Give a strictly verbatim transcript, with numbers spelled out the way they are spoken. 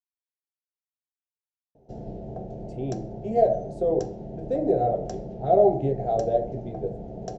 Team. Yeah, so the thing that I don't get, I don't get how that could be the